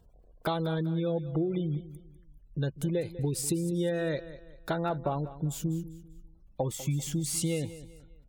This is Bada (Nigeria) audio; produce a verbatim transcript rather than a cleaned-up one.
kanganio boli natileh bosengye kangabang kusu osuisu sien